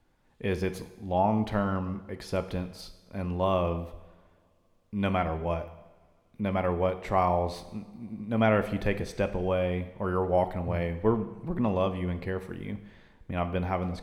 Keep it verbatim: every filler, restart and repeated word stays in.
is it's long-term acceptance and love no matter what. No matter what trials, no matter if you take a step away or you're walking away, we're we're going to love you and care for you. I mean, I've been having this